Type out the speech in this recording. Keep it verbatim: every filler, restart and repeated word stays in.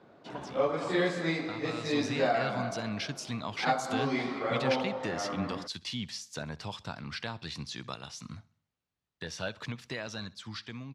Aber so sehr Elrond seinen Schützling auch schätzte, widerstrebte es ihm doch zutiefst, seine Tochter einem Sterblichen zu überlassen. Deshalb knüpfte er seine Zustimmung